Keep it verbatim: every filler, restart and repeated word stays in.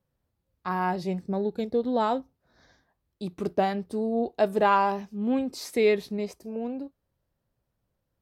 há gente maluca em todo lado e, portanto, haverá muitos seres neste mundo